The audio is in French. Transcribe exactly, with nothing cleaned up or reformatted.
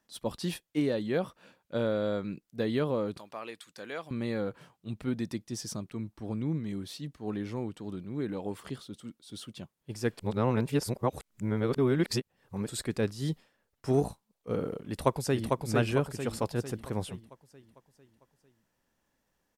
sportifs et ailleurs. Euh, d'ailleurs, euh, t'en parlais tout à l'heure, mais euh, on peut détecter ces symptômes pour nous, mais aussi pour les gens autour de nous et leur offrir ce, tou- ce soutien. Exactement. Dans l'identité de son corps, on met tout ce que tu as dit pour euh, les trois conseils, les trois conseils majeurs que tu ressortirais de cette prévention.